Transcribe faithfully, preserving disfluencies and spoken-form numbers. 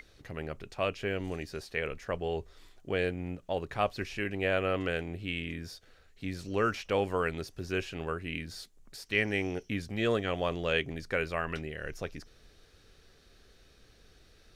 coming up to touch him, when he says stay out of trouble, when all the cops are shooting at him and he's he's lurched over in this position where he's standing, he's kneeling on one leg and he's got his arm in the air. It's like he's